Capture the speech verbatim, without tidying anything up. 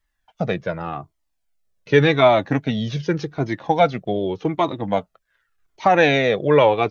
하다 있잖아. 걔네가 그렇게 이십 센티미터까지 커가지고 손바닥 그 막 팔에 올라와가지고